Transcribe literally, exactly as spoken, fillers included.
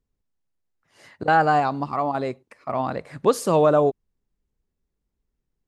لا لا يا عم، حرام عليك حرام عليك. بص، هو لو